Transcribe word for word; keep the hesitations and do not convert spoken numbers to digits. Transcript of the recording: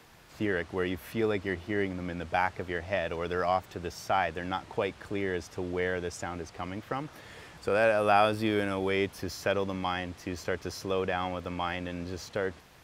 etheric, where you feel like you're hearing them in the back of your head, or they're off to the side. They're not quite clear as to where the sound is coming from. So that allows you in a way to settle the mind, to start to slow down with the mind and just start